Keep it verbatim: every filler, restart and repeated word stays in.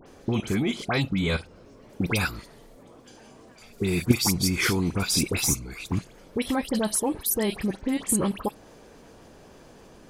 Und für mich ein Bier. Gern. Äh, wissen Sie schon, was Sie essen möchten? Ich möchte das Rumpsteak mit Pilzen und...